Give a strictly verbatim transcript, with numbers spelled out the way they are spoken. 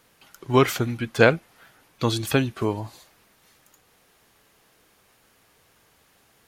Wolfenbüttel, dans une famille pauvre.